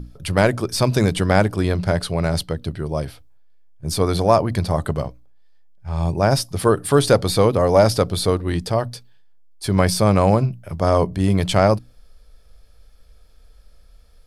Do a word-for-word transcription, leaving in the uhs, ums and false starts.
dramatically, something that dramatically impacts one aspect of your life. And so there's a lot we can talk about. Uh, last, the fir- first episode, our last episode, we talked to my son Owen about being a child.